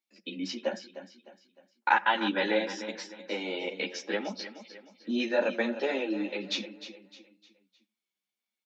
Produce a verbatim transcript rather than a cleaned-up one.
ilícitas a, a niveles ex, eh, extremos y de repente el, el chico